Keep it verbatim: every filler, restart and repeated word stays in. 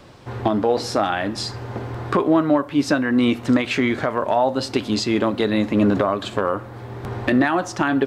on both sides. Put one more piece underneath to make sure you cover all the sticky so you don't get anything in the dog's fur. And now it's time to